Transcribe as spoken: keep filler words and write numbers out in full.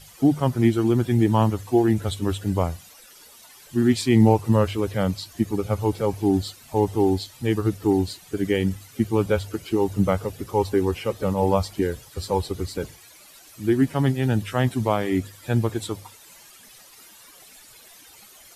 Pool companies are limiting the amount of chlorine customers can buy. We're seeing more commercial accounts, people that have hotel pools, H O A pools, neighborhood pools, that again, people are desperate to open back up because they were shut down all last year, as also said. They were coming in and trying to buy eight, ten buckets of